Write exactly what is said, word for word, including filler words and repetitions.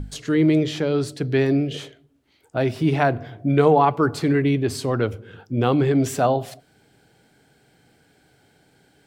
streaming shows to binge. Uh, he had no opportunity to sort of numb himself.